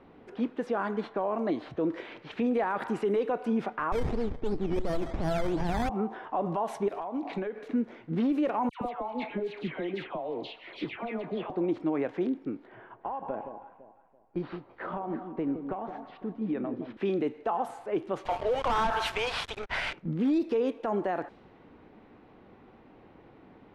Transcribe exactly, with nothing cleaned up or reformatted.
Gibt es ja eigentlich gar nicht. Und ich finde auch diese negative Ausrichtung, die wir dann haben, an was wir anknüpfen, wie wir an das anknüpfen, völlig falsch. Ich kann ja die Haltung nicht neu erfinden, aber ich kann den Gast studieren und ich finde das etwas unglaublich Wichtiges. Wie geht dann der